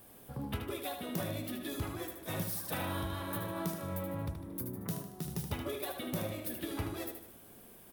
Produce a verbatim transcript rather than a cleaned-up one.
We got the way to do it this time. We got the way to do it.